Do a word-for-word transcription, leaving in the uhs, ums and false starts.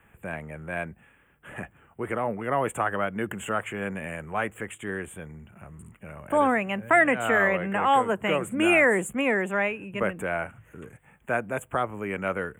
thing. And then we could all, we could always talk about new construction and light fixtures and um, you know flooring and, and furniture oh, and all go, the things. Mirrors, nuts. mirrors, right? You but uh, that that's probably another